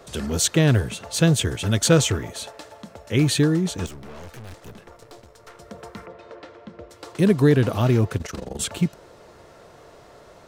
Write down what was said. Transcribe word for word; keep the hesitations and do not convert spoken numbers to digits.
And with scanners, sensors, and accessories, A-Series is well connected. Integrated audio controls keep